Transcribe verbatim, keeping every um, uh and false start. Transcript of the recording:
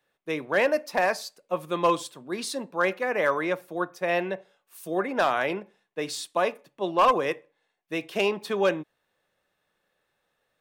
They ran a test of the most recent breakout area, four ten forty-nine. They spiked below it. They came to a